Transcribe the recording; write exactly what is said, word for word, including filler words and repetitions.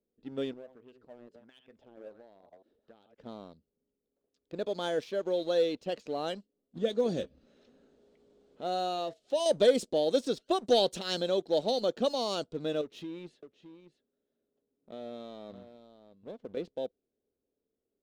fifty million more for his clients, McIntyre Law dot com. Knippelmeyer Chevrolet text line. Yeah, go ahead. Uh, fall baseball. This is football time in Oklahoma. Come on, pimento cheese. cheese. Um, um, well, for baseball